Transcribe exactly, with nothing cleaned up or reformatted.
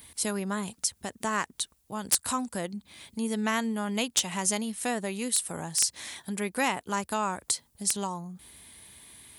So we might, but that, once conquered, neither man nor nature has any further use for us, and regret, like art, is long.